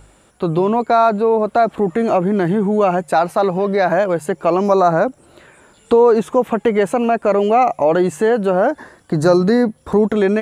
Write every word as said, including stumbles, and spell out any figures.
तो दोनों का जो होता है फ्रूटिंग अभी नहीं हुआ है, चार साल हो गया है, वैसे कलम वाला है। तो इसको फर्टिगेशन मैं करूँगा और इसे जो है कि जल्दी फ्रूट लेने